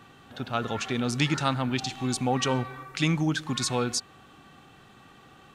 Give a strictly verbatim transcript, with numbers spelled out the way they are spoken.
total drauf stehen. Also die Gitarren haben richtig gutes Mojo, klingen gut, gutes Holz.